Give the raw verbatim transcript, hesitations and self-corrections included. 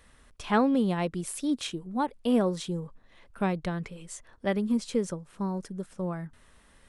"Tell me, I beseech you, what ails you?" cried Dantes, letting his chisel fall to the floor.